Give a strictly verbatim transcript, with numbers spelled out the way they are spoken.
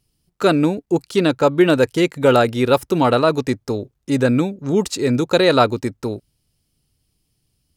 ಉಕ್ಕನ್ನು ಉಕ್ಕಿನ ಕಬ್ಬಿಣದ ಕೇಕ್ಗಳಾಗಿ ರಫ್ತು ಮಾಡಲಾಗುತ್ತಿತ್ತು, ಇದನ್ನು ವೂಟ್ಜ್ ಎಂದು ಕರೆಯಲಾಗುತ್ತಿತ್ತು.